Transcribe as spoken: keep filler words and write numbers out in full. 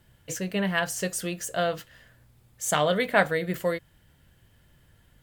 Basically going to have six weeks of solid recovery before you